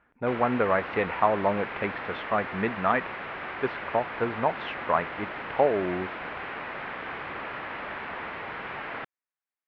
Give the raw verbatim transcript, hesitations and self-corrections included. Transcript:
No wonder I said how long it takes to strike midnight. This clock does not strike, it tolls.